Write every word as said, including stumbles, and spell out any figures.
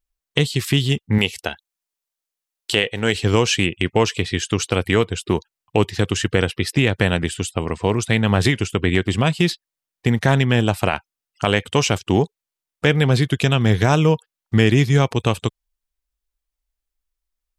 έχει φύγει νύχτα. Και ενώ είχε δώσει υπόσχεση στους στρατιώτες του ότι θα τους υπερασπιστεί απέναντι στους σταυροφόρους, θα είναι μαζί τους στο πεδίο της μάχης, την κάνει με ελαφρά. Αλλά εκτός αυτού, παίρνει μαζί του και ένα μεγάλο μερίδιο από το αυτοκίνητο.